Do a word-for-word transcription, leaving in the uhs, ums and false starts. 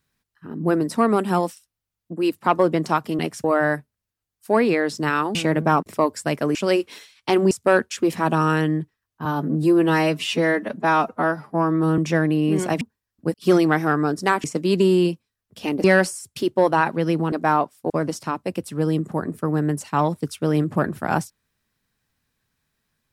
um, women's hormone health. We've probably been talking like for four years now, shared about folks like Alicia. And we Birch, we've had on, um, you and I have shared about our hormone journeys. Mm-hmm. I've with Healing My Hormones Naturally, Saviti, Candace. There's people that really want about for this topic. It's really important for women's health. It's really important for us.